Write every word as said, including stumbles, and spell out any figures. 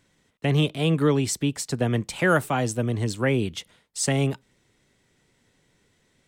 Then he angrily speaks to them and terrifies them in his rage, saying,